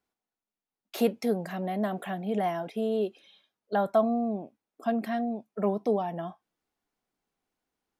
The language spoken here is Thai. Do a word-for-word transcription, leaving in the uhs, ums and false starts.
คิดถึงคำแนะนำครั้งที่แล้วที่เราต้องค่อนข้างรู้ตัวเนาะ